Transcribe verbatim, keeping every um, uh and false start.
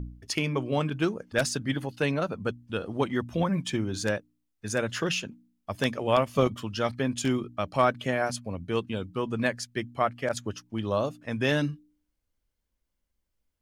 a team of one to do it. That's the beautiful thing of it. But the, what you're pointing to is that is that attrition. I think a lot of folks will jump into a podcast, want to build, you know, build the next big podcast, which we love. And then